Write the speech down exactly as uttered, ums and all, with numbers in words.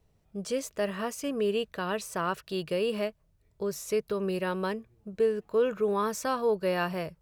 जिस तरह से मेरी कार साफ की गई है उससे तो मेरा मन बिलकुल रुआँसा हो गया है।